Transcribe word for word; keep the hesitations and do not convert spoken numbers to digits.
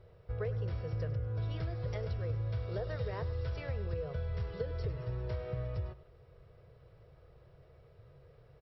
braking system, keyless entry, leather-wrapped steering wheel, Bluetooth.